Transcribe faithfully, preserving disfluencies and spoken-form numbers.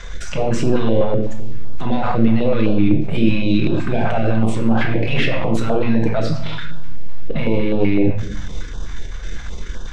que han sido amadas con dinero y, y gastadas de una forma irresponsable en este caso. Eh,